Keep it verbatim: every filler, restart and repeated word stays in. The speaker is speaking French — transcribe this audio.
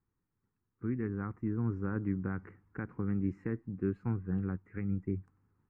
Rue des Artisans A du Bac, quatre-vingt-dix-sept, deux cent vingt La Trinité